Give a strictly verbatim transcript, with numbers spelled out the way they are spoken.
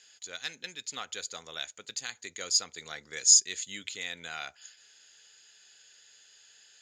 uh, and, and it's not just on the left, but the tactic goes something like this. If you can... Uh,